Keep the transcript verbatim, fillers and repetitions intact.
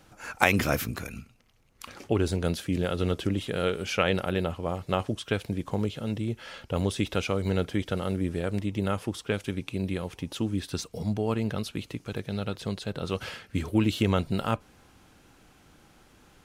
eingreifen können? Oh, das sind ganz viele. Also natürlich äh, schreien alle nach Nachwuchskräften. Wie komme ich an die? Da muss ich, da schaue ich mir natürlich dann an, wie werben die die Nachwuchskräfte? Wie gehen die auf die zu? Wie ist das Onboarding? Ganz wichtig bei der Generation Z. Also wie hole ich jemanden ab?